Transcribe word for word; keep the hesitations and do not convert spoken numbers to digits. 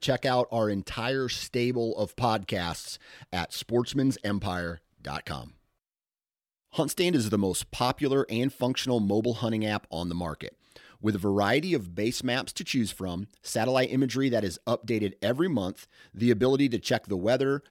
Check out our entire stable of podcasts at sportsmans empire dot com. HuntStand is the most popular and functional mobile hunting app on the market. With a variety of base maps to choose from, satellite imagery that is updated every month, the ability to check the weather,